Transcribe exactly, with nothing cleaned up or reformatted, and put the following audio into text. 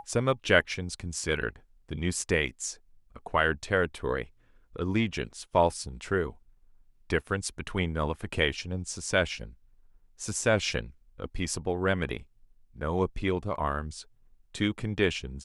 Some objections considered: the new states, acquired territory, allegiance false and true, difference between nullification and secession, secession, a peaceable remedy, no appeal to arms, two conditions